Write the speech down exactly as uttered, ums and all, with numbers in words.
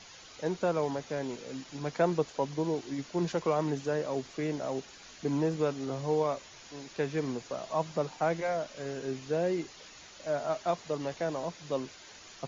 انت لو مكاني المكان بتفضله يكون شكله عامل ازاي او فين، او بالنسبة اللي هو كجيم فافضل حاجة اه، ازاي اه، افضل مكان او افضل